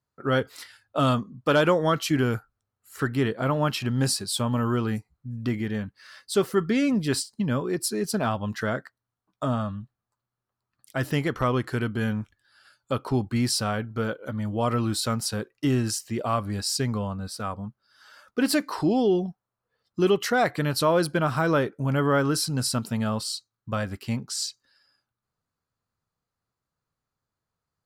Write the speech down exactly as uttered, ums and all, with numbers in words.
right? Um, but I don't want you to forget it. I don't want you to miss it. So I'm going to really dig it in. So for being just, you know, it's, it's an album track. Um, I think it probably could have been a cool B-side, but I mean, Waterloo Sunset is the obvious single on this album, but it's a cool little track. And it's always been a highlight whenever I listen to something else by the Kinks.